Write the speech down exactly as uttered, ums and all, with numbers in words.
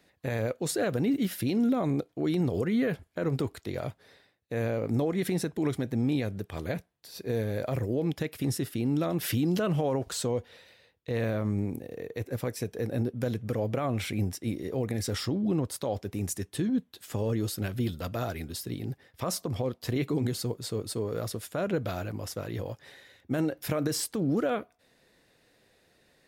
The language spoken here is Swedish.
Eh, och så även i, i Finland och i Norge är de duktiga. Eh, Norge finns ett bolag som heter Medpalett. Eh, Aromtech finns i Finland. Finland har också eh, ett, faktiskt ett, en, en väldigt bra branschorganisation och ett statligt institut för just den här vilda bärindustrin. Fast de har tre gånger så, så, så alltså färre bär än vad Sverige har. Men från det stora